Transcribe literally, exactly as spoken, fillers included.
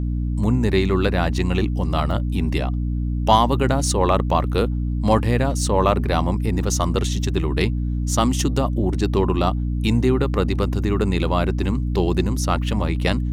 മുൻനിരയിലുള്ള രാജ്യങ്ങളിൽ ഒന്നാണ് India. Pavagada solar park, Modhera solar ഗ്രാമം എന്നിവ സന്ദർശിച്ചതിലൂടെ സംശുദ്ധ ഊർജത്തോടുള്ള ഇന്ത്യയുടെ പ്രതിബദ്ധതയുടെ നിലവാരത്തിനും തോതിനും സാക്ഷ്യം വഹിക്കാൻ